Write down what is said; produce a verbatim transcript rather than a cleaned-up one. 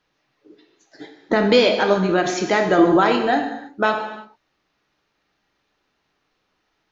També a la Universitat de Lovaina va